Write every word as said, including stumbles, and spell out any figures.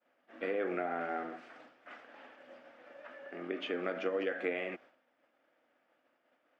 è una, invece una gioia che è